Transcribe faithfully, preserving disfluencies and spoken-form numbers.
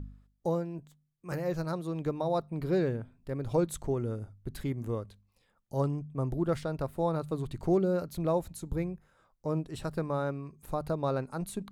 Und meine Eltern haben so einen gemauerten Grill, der mit Holzkohle betrieben wird. Und mein Bruder stand davor und hat versucht, die Kohle zum Laufen zu bringen. Und ich hatte meinem Vater mal ein Anzünd,